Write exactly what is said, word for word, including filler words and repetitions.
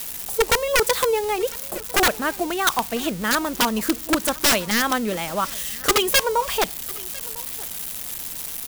กูก็ไม่รู้จะทำยังไงนี่กูโกรธมากกูไม่อยากออกไปเห็นหน้ามันตอนนี้คือกูจะต่อยหน้ามันอยู่แล้วอะคือวิงเซนมันต้องเผ็ด